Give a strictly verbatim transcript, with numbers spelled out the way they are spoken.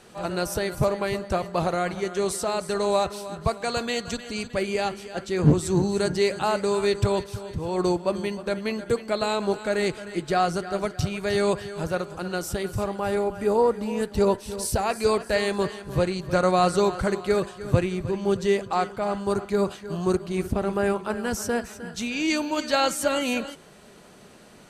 अनसई फरमाइन था बहराड़ी जो सादड़ो आ बगल में जुती पईया अचे हुजूर जे आडो वेठो थोड़ो ब मिनट मिनट कलाम करे इजाजत वठी वयो। हजरत अनसई फरमायो बियो दी थियो सागयो टाइम वरी दरवाजो खड़क्यो वरी भी मुझे आका मुरक्यो मुरकी फरमायो अनस जी मुझा साईं